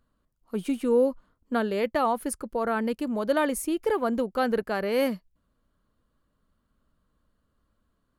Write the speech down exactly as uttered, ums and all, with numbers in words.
அய்யய்யோ, நான் லேட்டா ஆபீஸ்க்கு போற அன்னைக்கு முதலாளி சீக்கிரம் வந்து உட்கார்ந்திருக்காரே.